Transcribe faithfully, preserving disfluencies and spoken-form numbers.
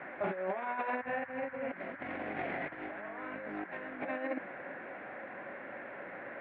Otherwise